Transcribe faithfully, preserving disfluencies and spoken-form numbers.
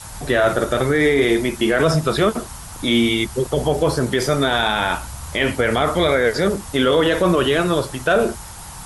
que a tratar de mitigar la situación y poco a poco se empiezan a enfermar por la radiación y luego ya cuando llegan al hospital